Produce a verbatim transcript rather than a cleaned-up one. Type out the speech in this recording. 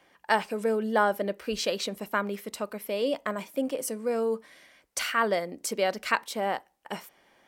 like a real love and appreciation for family photography, and I think it's a real talent to be able to capture a